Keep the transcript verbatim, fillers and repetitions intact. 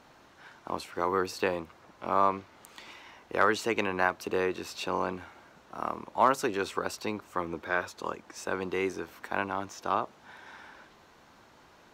I almost forgot where we're staying. Um, yeah, we're just taking a nap today, just chilling. Um, honestly, just resting from the past like seven days of kind of non-stop.